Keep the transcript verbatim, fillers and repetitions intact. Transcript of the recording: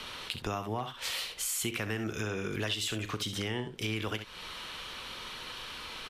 qu'il peut avoir, c'est quand même euh, la gestion du quotidien et le